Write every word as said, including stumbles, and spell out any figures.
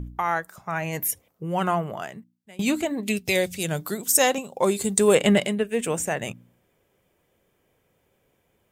our clients one-on-one. Now, you can do therapy in a group setting, or you can do it in an individual setting.